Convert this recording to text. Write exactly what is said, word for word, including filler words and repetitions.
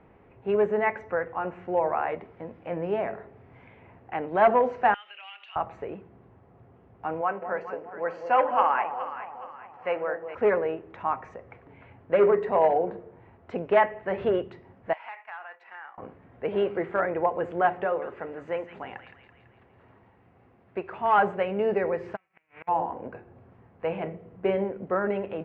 He was an expert on fluoride in, in the air. And levels found at autopsy on one person were so high, they were clearly toxic. They were told to get the heat the heck out of town, the heat referring to what was left over from the zinc plant, because they knew there was something wrong. They had been burning a